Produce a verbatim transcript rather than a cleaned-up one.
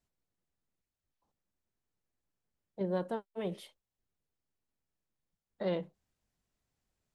Exatamente. É.